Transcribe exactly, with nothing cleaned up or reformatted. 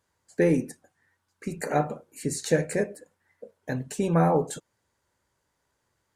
Spade picked up his jacket and came out.